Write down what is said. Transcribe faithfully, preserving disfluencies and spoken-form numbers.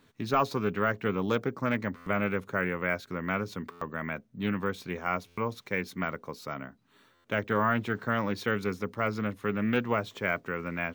He's also the director of the Lipid Clinic and Preventative Cardiovascular Medicine Program at University Hospitals Case Medical Center. Doctor Oringer currently serves as the president for the Midwest chapter of the National